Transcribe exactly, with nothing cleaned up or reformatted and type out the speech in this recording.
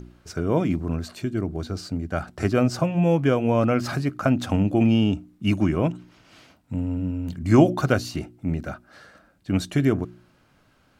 그래서요 이분을 스튜디오로 모셨습니다. 대전 성모병원을 사직한 전공의이고요. 음, 류옥하다 씨입니다. 지금 스튜디오